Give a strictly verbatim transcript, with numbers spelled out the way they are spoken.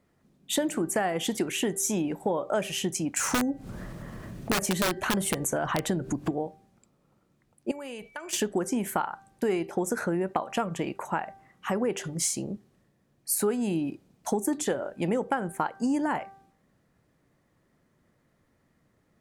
身处在十九世纪或二十世纪初，那其实他的选择还真的不多，因为当时国际法对投资合约保障这一块还未成型，所以投资者也没有办法依赖